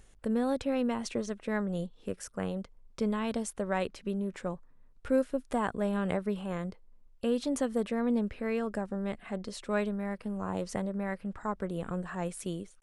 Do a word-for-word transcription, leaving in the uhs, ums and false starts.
"The military masters of Germany," he exclaimed, "denied us the right to be neutral. Proof of that lay on every hand. Agents of the German imperial government had destroyed American lives and American property on the high seas.